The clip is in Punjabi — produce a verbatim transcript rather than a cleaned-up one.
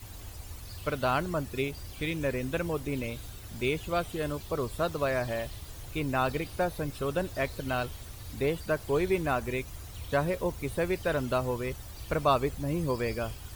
ਪ੍ਰਧਾਨ ਮੰਤਰੀ ਸ਼੍ਰੀ ਨਰਿੰਦਰ ਮੋਦੀ ਨੇ ਦੇਸ਼ਵਾਸੀਆਂ ਨੂੰ ਭਰੋਸਾ ਦਿਵਾਇਆ ਹੈ ਕਿ ਨਾਗਰਿਕਤਾ ਸੰਸ਼ੋਧਨ ਐਕਟ ਨਾਲ ਦੇਸ਼ ਦਾ ਕੋਈ ਵੀ ਨਾਗਰਿਕ, ਚਾਹੇ ਉਹ ਕਿਸੇ ਵੀ ਧਰਮ ਦਾ ਹੋਵੇ, ਪ੍ਰਭਾਵਿਤ ਨਹੀਂ ਹੋਵੇਗਾ।